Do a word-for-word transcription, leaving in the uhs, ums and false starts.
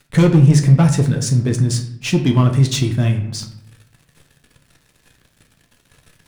Curbing his combativeness in business should be one of his chief aims.